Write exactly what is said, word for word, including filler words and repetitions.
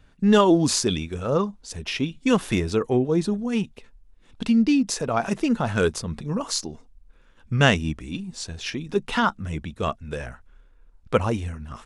"No, silly girl," said she, "your fears are always awake." "But indeed," said I, "I think I heard something rustle." "Maybe," says she, "the cat may be gotten there, but I hear nothing."